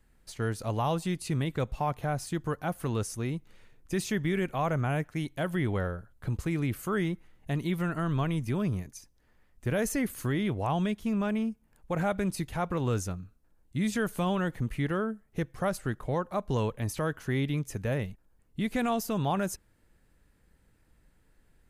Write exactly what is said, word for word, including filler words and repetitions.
allows you to make a podcast super effortlessly, distribute it automatically everywhere, completely free, and even earn money doing it. Did I say free while making money? What happened to capitalism? Use your phone or computer, hit press record, upload, and start creating today. You can also monetize